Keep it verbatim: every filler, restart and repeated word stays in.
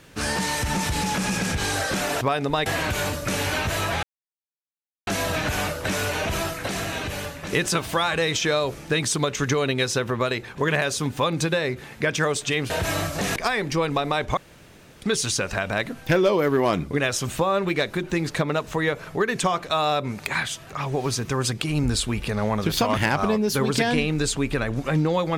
Behind the mic. It's a Friday show. Thanks so much for joining us, everybody. We're going to have some fun today. Got your host, James. I am joined by my partner, Mister Seth Habhager. Hello, everyone. We're going to have some fun. We got good things coming up for you. We're going to talk, um, gosh, oh, what was it? There was a game this weekend I wanted There's to talk about. There's something happening this there weekend? There was a game this weekend. I, I know I wanted